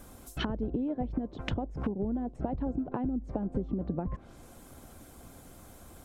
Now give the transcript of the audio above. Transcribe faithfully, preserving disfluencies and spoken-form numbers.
H D E rechnet trotz Corona zweitausendeinundzwanzig mit Wachstum.